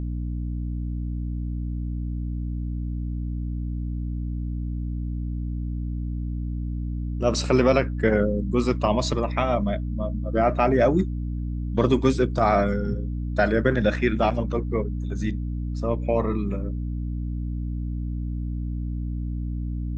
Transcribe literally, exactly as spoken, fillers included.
لا بس خلي بالك، آه، الجزء بتاع مصر ده حقق م- م- مبيعات عالية قوي. برضو الجزء بتاع آه، بتاع اليابان الأخير ده عمل ضجة بنت لذينه بسبب حوار